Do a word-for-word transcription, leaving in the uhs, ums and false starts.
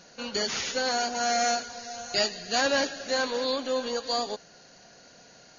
دساها كذبت ثمود بطغواها